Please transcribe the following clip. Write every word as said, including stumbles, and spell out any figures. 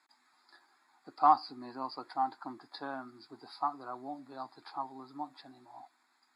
The part of me is also trying to come to terms with the fact that I won't be able to travel as much anymore.